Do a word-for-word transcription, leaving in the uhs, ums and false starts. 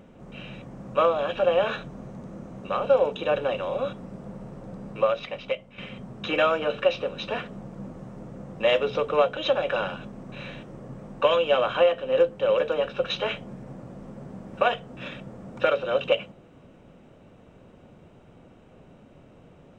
もう朝だよ。まだ起きられないの？もしかして昨日夜更かしでもした？寝不足は苦じゃないか。今夜は早く寝るって俺と約束して。おい、そろそろ起きて。